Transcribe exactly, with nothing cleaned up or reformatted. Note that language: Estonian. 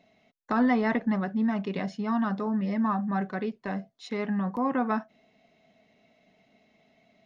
Talle järgnevad nimekirjas Yana Toomi ema Margarita Tšernogorova.